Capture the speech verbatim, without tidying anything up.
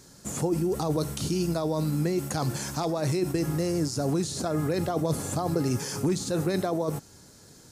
For you, our King, our Maker, our Ebenezer. We surrender our family. We surrender our